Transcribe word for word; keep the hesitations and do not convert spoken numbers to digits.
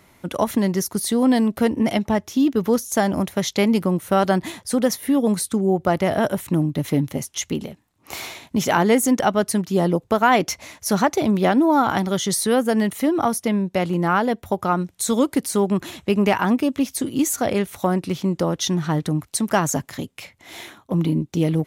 und offenen Diskussionen könnten Empathie, Bewusstsein und Verständigung fördern, so das Führungsduo bei der Eröffnung der Filmfestspiele. Nicht alle sind aber zum Dialog bereit. So hatte im Januar ein Regisseur seinen Film aus dem Berlinale-Programm zurückgezogen, wegen der angeblich zu Israel freundlichen deutschen Haltung zum Gazakrieg. Um den Dialog